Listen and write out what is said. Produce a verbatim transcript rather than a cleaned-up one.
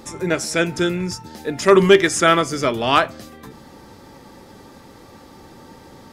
in a sentence and try to make it sound as it's a lot.